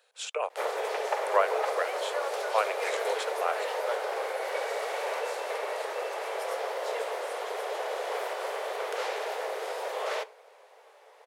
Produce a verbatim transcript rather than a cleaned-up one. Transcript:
Stop. Ryan with breaths, finding his voice at last.